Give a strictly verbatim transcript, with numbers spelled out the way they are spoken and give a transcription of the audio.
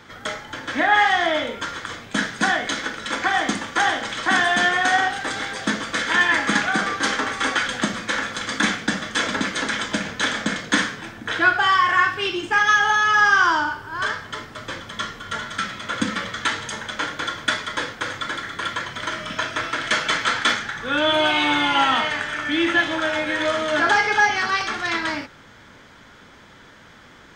Hey! Hey! Hey! Hey! Hey! Coba Raffi, bisa nggak lo? Hah? Oh, bisa gue kayak gitu. Coba, coba yang lain, coba yang lain.